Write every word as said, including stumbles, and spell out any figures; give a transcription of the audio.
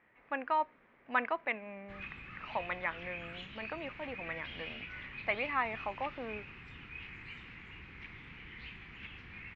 มันก็มันก็เป็นของมันอย่างนึงมันก็มีข้อดีของมันอย่างนึงแต่พี่ไทยเขาก็คือ